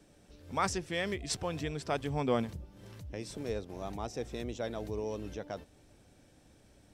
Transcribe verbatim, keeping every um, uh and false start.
Massa F M expandindo no estado de Rondônia. É isso mesmo, a Massa F M já inaugurou no dia